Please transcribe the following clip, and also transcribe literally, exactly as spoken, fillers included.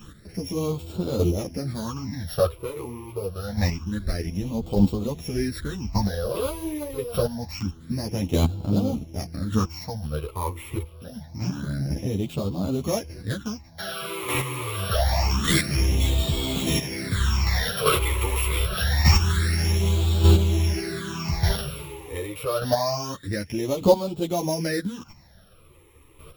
Så føler jeg at jeg har noen utfarter om både Maiden i Bergen og Tons of Rock, så vi skal innta det litt sånn mot slutten her, tenker jeg. Eller, ja, en slags sommeravslutning. Erik Sjarma, er du klar? Jeg er klar. Erik Sjarma, hjertelig velkommen til Gammal Maiden.